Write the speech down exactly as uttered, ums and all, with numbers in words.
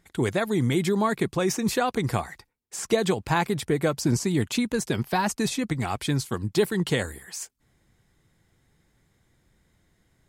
with every major marketplace and shopping cart. Schedule package pickups and see your cheapest and fastest shipping options from different carriers.